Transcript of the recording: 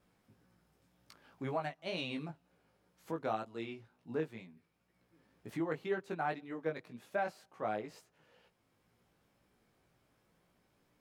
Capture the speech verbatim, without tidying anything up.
We want to aim for godly living. If you were here tonight and you were going to confess Christ,